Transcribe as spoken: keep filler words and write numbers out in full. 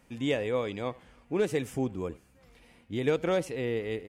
el día de hoy, ¿no? Uno es el fútbol y el otro es eh,